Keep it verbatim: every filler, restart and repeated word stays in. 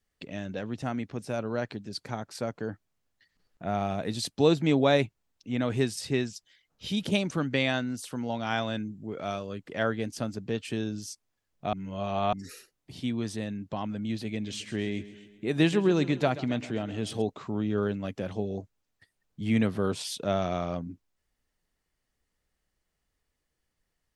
and every time he puts out a record, this cocksucker, uh, it just blows me away. You know, his his he came from bands from Long Island, uh, like Arrogant Sons of Bitches. Um, uh, he was in Bomb the Music Industry. Yeah, there's a really good documentary on his whole career and like that whole universe. Um,